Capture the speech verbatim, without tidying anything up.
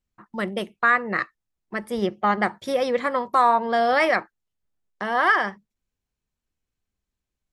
เหมือนเด็กปั้นน่ะมาจีบตอนแบบพี่อายุเท่าน้องตองเลยแบบเออ